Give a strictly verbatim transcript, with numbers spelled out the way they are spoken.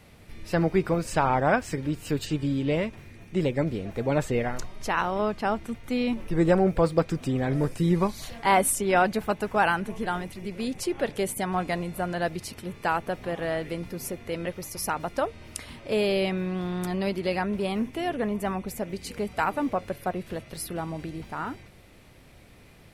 Siamo qui con Sara, servizio civile di Lega Ambiente. Buonasera. Ciao, ciao a tutti. Ti vediamo un po' sbattutina, il motivo? Eh sì, oggi ho fatto quaranta chilometri di bici perché stiamo organizzando la biciclettata per il ventuno settembre, questo sabato. E um, noi di Lega Ambiente organizziamo questa biciclettata un po' per far riflettere sulla mobilità.